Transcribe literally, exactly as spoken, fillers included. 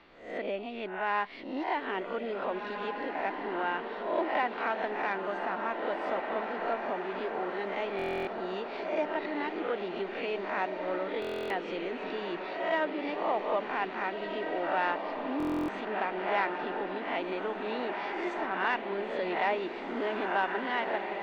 แสดงให้เห็นว่ามีทหารคนหนึ่งของคียิปถูกตัดหัวองค์การข่าวต่างๆบ่สามารถตรวจสอบความถูกต้องของวิดีโอนั้นได้นี้แต่ประธานาธิบดียูเครนผ่านโวโลดิมีร์เซเลนสกีกล่าวอยู่ในข้อความผ่านทางวิดีโอว่าสิ่งบางอย่างที่บ่มีใครในโลกนี้ที่สามารถเมืองเสยได้เมื่อเห็นว่ามันง่าย